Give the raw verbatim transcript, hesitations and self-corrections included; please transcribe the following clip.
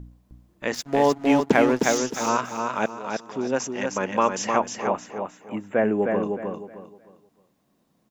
As more new parents, parents are, I'm, I'm clueless, and my mom's help was invaluable.